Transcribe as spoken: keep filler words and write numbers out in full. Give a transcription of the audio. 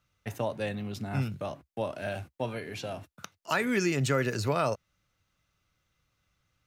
I thought the ending was naff, mm. but what, uh, what about yourself? I really enjoyed it as well.